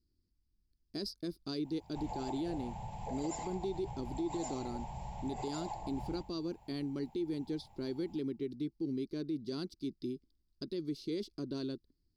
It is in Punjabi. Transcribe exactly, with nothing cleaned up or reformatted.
ਐਸ ਐਫ ਆਈ ਦੇ ਅਧਿਕਾਰੀਆਂ ਨੇ ਨੋਟਬੰਦੀ ਦੀ ਅਵਧੀ ਦੇ ਦੌਰਾਨ ਨਿਤਿਆਂਕ infra power and multi ventures private limited ਦੀ ਭੂਮਿਕਾ ਦੀ ਜਾਂਚ ਕੀਤੀ ਅਤੇ ਵਿਸ਼ੇਸ਼ ਅਦਾਲਤ